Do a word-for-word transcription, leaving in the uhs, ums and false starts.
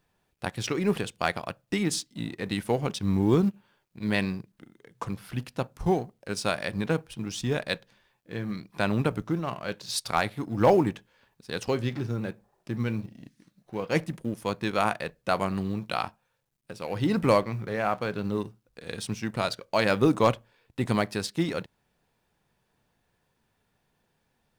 der kan slå endnu flere sprækker, og dels er det i forhold til måden, man konflikter på, altså at netop, som du siger, at øhm, der er nogen, der begynder at strejke ulovligt. Altså jeg tror i virkeligheden, at det man kunne have rigtig brug for, det var, at der var nogen, der altså over hele blokken lagde arbejdet ned øh, som sygeplejersker, og jeg ved godt, det kommer ikke til at ske, og